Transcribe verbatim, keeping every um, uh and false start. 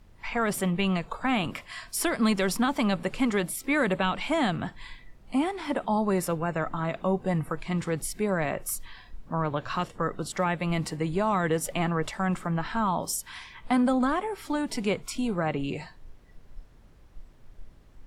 Harrison being a crank, certainly there's nothing of the kindred spirit about him. Anne had always a weather eye open for kindred spirits. Marilla Cuthbert was driving into the yard as Anne returned from the house, and the latter flew to get tea ready.